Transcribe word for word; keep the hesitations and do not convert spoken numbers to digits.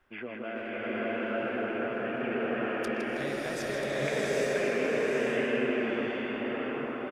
Journal.